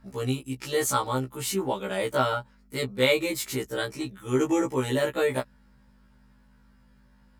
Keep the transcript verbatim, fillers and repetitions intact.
Company इतलें सामान कशी वगडायता तें बॅगेज क्षेत्रांतली गडबड पळयल्यार कळटा.